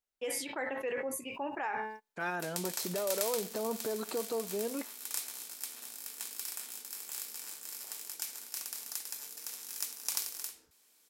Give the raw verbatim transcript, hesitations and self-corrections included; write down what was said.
esse de quarta-feira eu consegui comprar. Caramba, que da hora. Então, pelo que eu tô vendo...